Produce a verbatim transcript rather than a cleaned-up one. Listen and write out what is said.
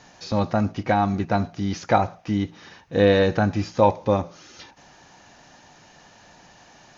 sono tanti cambi, tanti scatti, eh, tanti stop.